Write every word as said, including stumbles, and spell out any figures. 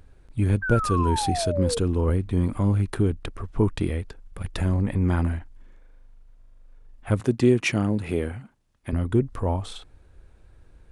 "You had better, Lucy," said Mister Lorry, doing all he could to propitiate by tone and manner. "Have the dear child here, in our good Pross?"